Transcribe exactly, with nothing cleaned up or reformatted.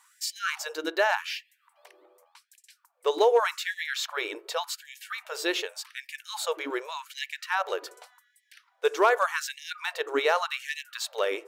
slides into the dash. The lower interior screen tilts through three positions and can also be removed like a tablet. The driver has an augmented reality head-up display